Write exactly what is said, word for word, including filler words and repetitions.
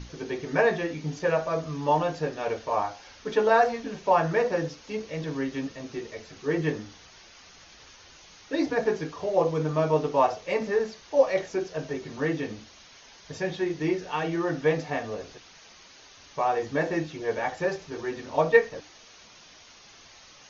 For the Beacon Manager, you can set up a monitor notifier, which allows you to define methods did enter region and did exit region. These methods are called when the mobile device enters or exits a Beacon region. Essentially, these are your event handlers. Via these methods, you have access to the region object